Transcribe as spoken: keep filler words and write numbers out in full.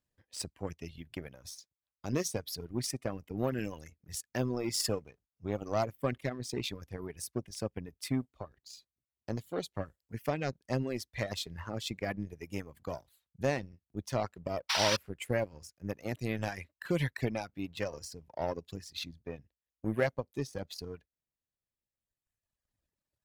support that you've given us. On this episode, we sit down with the one and only Miss Emily Sobit. We have a lot of fun conversation with her. We're going to split this up into two parts. In the first part, we find out Emily's passion and how she got into the game of golf. Then, we talk about all of her travels and that Anthony and I could or could not be jealous of all the places she's been. We wrap up this episode